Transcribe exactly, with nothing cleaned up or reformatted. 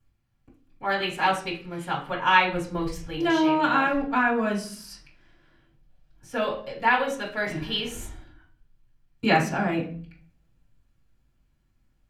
Or at least I'll speak for myself. What I was mostly no, ashamed of. No, I, I was... So that was the first piece. Yes, all right.